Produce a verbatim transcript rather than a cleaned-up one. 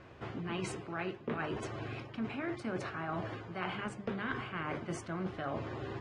nice bright white compared to a tile that has not had the stone fill